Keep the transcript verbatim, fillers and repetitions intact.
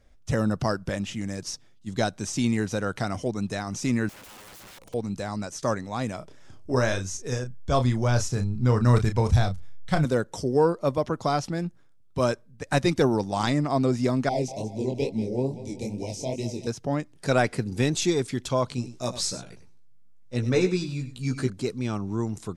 tearing apart bench units. You've got the seniors that are kind of holding down, seniors holding down that starting lineup. Whereas uh, Bellevue West and North North, they both have kind of their core of upperclassmen, but th- I think they're relying on those young guys a little bit more than Westside is at this point. Could I convince you if you're talking upside? And maybe you, you could get me on room for